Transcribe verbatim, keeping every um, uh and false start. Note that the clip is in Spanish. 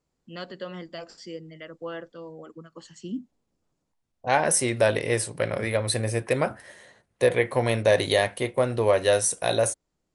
No te tomes el taxi en el aeropuerto o alguna cosa así. Ah, sí, dale, eso. Bueno, digamos en ese tema, te recomendaría que cuando vayas a las